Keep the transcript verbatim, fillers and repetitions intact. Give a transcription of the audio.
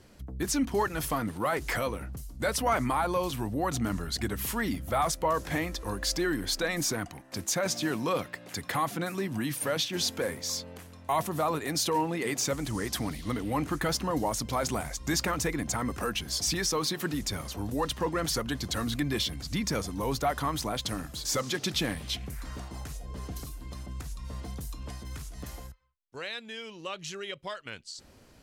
It's important to find the right color. That's why Milo's Rewards members get a free Valspar paint or exterior stain sample to test your look, to confidently refresh your space. Offer valid in-store only eight seven to eight twenty. Limit one per customer while supplies last. Discount taken at time of purchase. See associate for details. Rewards program subject to terms and conditions. Details at Lowe's.com slash terms. Subject to change. Brand new luxury apartments.